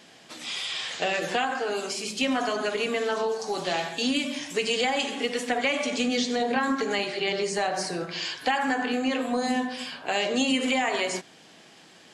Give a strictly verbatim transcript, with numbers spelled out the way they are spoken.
как система долговременного ухода, и выделяй, предоставляйте денежные гранты на их реализацию. Так, например, мы, не являясь